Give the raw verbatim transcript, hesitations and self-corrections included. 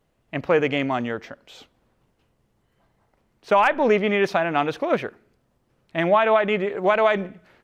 and play the game on your terms. So I believe you need to sign a non-disclosure. And why do I need to, why do I